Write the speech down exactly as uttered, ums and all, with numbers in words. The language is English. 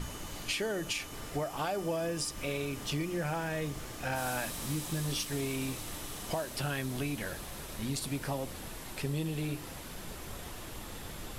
church where I was a junior high uh, youth ministry part-time leader. It used to be called Community